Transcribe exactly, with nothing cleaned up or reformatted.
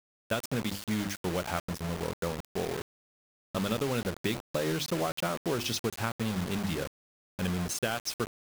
that's going to be huge for what happens in the world going forward. Um, another one of the big players to watch out for is just what's happening in India. And I mean, the stats for